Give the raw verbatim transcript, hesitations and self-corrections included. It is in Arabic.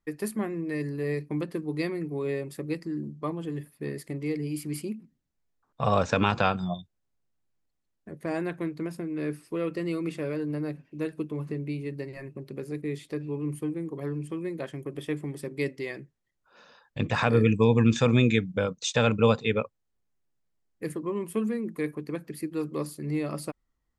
بتسمع عن الكومباتيف بروجرامينج ومسابقات البرمجة اللي في اسكندرية اللي هي سي بي سي. اه، سمعت عنها. فأنا كنت مثلا في أولى وتاني يومي شغال إن أنا ده اللي كنت مهتم بيه جدا، يعني كنت بذاكر شيتات بروبلم سولفينج وبحل سولفينج عشان كنت بشارك في المسابقات دي يعني. انت حابب آه، البروبلم سولفنج؟ بتشتغل بلغه ايه بقى؟ في البروبلم سولفينج كنت بكتب سي بلس بلس إن هي أصلا